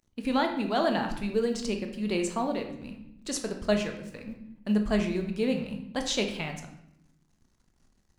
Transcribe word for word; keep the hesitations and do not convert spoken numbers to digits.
If you like me well enough to be willing to take a few days holiday with me, just for the pleasure of the thing, and the pleasure you'll be giving me, let's shake hands on it.